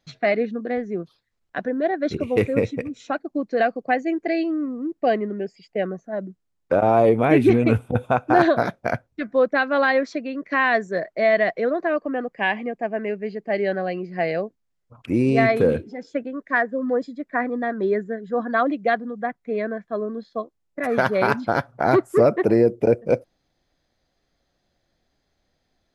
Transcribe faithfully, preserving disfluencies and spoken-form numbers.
férias no Brasil. A primeira vez que eu voltei, eu tive um choque cultural que eu quase entrei em, em pane no meu sistema, sabe? Ah, imagino. Cheguei. Não, tipo, eu tava lá, eu cheguei em casa, era, eu não tava comendo carne, eu tava meio vegetariana lá em Israel. E Eita. aí já cheguei em casa, um monte de carne na mesa, jornal ligado no Datena, falando só tragédia. Só treta.